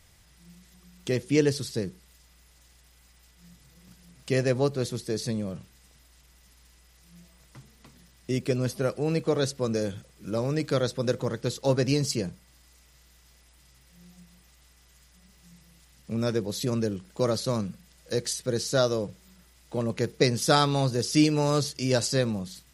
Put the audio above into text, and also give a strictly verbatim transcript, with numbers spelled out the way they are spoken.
Qué fiel es usted. Qué devoto es usted, Señor. Y que nuestro único responder, lo único responder correcto es obediencia. Una devoción del corazón expresado con lo que pensamos, decimos y hacemos.